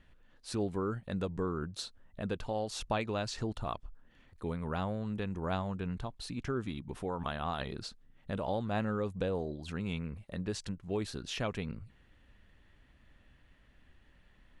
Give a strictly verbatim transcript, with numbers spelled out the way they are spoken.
silver and the birds, and the tall spyglass hilltop, going round and round and topsy-turvy before my eyes, and all manner of bells ringing and distant voices shouting.